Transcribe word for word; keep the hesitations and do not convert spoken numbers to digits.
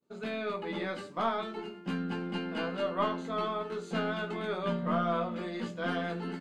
There'll be a smile, and the rocks on the sand will proudly stand.